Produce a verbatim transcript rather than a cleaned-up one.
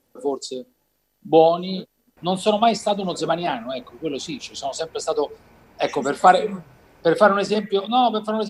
forse buoni. Non sono mai stato uno zemaniano, ecco, quello sì, ci sono sempre stato, ecco, per fare, per fare un esempio, no, per fare un